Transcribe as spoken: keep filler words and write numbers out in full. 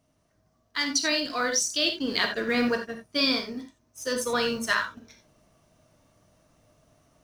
entering or escaping at the rim with a thin, sizzling sound.